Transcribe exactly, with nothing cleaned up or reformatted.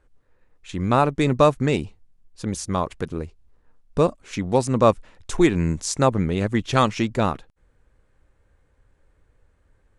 "She might have been above me," said Missus March bitterly, "but she wasn't above tweeting and snubbing me every chance she got."